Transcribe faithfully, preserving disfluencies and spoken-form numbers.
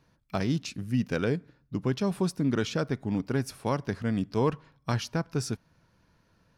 Aici, vitele, după ce au fost îngrășate cu nutreți foarte hrănitor, așteaptă să